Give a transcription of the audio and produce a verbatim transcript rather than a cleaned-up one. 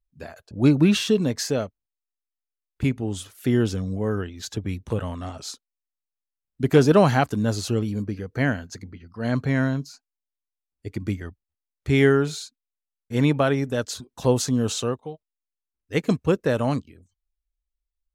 that. We we shouldn't accept people's fears and worries to be put on us, because they don't have to necessarily even be your parents. It could be your grandparents. It could be your peers, anybody that's close in your circle. They can put that on you.